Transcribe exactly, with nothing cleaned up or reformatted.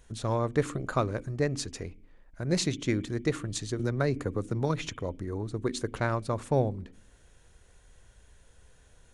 are of different colour and density, and this is due to the differences of the makeup of the moisture globules of which the clouds are formed.